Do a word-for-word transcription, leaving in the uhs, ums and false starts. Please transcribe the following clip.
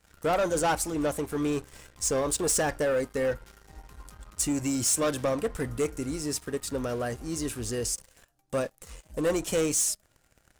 Groudon does absolutely nothing for me, so I'm just going to sack that right there to the Sludge Bomb. Get predicted. Easiest prediction of my life. Easiest resist. But in any case,